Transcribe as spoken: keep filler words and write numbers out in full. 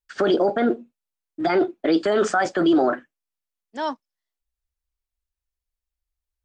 fully open, then return size to be more. No.